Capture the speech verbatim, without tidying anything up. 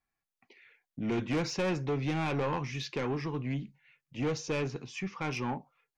Le diocèse devient alors jusqu'à aujourd'hui diocèse suffragant